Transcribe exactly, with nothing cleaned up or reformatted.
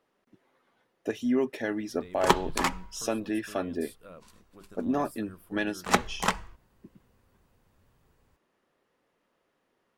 The hero carries a Bible in Sunday Funday, but not in Menace Beach.